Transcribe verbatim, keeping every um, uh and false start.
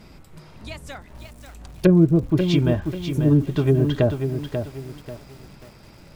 Czemu ich odpuścimy? Odpuścimy. To wieżyczka.